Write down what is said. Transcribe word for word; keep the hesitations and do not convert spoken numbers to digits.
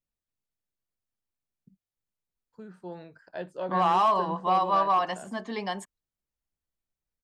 Prüfung als Organistin Wow, wow, wow, wow. Das ist natürlich ein ganz